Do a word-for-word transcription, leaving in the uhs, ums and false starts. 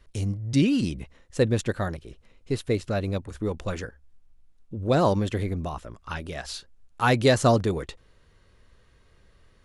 "Indeed," said Mister Carnegie, his face lighting up with real pleasure. "Well, Mister Higginbotham, I guess. I guess I'll do it."